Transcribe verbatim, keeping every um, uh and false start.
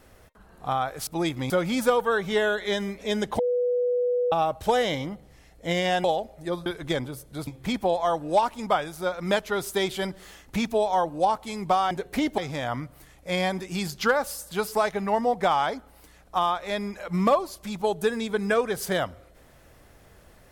Uh, believe me. So he's over here in, in the corner uh, playing, and you'll, again, just, just people are walking by. This is a metro station. People are walking by people him, and he's dressed just like a normal guy, uh, and most people didn't even notice him.